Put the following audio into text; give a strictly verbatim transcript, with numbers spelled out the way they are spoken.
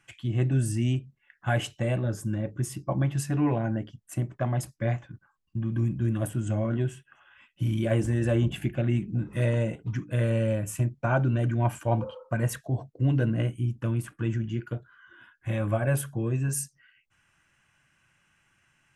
que reduzir as telas, né? Principalmente o celular, né? Que sempre está mais perto do, do, dos nossos olhos. E às vezes a gente fica ali é, de- é, sentado, né? De uma forma que parece corcunda, né? E então isso prejudica é, várias coisas.